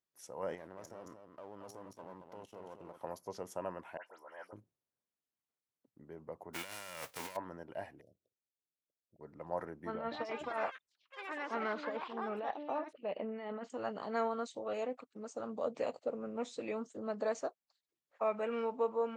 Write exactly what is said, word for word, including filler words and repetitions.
سواء يعني مثلا أول مثلا تمنتاشر ولا خمستاشر سنة من حياة البني آدم بيبقى كلها طباع من الأهل يعني واللي مر بيه بقى. أنا شايفة أنا شايفة إنه لأ، لأن مثلا أنا وأنا صغيرة كنت مثلا بقضي أكتر من نص اليوم في المدرسة، فعقبال ما بابا وماما